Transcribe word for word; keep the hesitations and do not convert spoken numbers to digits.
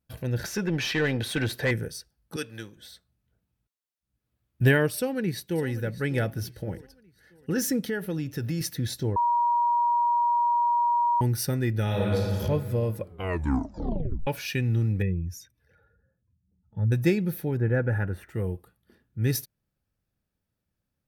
When the Chassidim sharing Mesudas Tevis, good news. There are so many stories that bring out this point. Listen carefully to these two stories. On Sunday dollars, Chavav Adar, Afshin Nun Beis. On the day before the Rebbe had a stroke, Mister